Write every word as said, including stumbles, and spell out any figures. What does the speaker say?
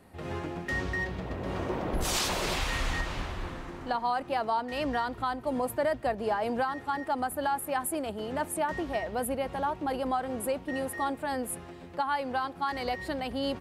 लाहौर के अवाम ने इमरान खान को मुस्तरद कर दिया। इमरान खान का मसला सियासी नहीं नफ्सियाती है। वज़ीर इत्तलात मरियम औरंगज़ेब की न्यूज़ कॉन्फ्रेंस, कहा इमरान खान इलेक्शन नहीं